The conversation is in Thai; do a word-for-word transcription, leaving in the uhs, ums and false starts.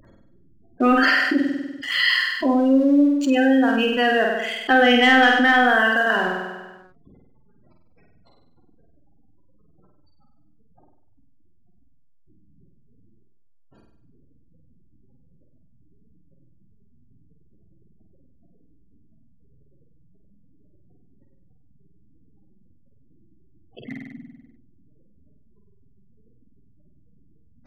ก็โอ้ยเที่ยวเลยนะมีแต่แบบอะไรน่ารักน่ารักอ่ะ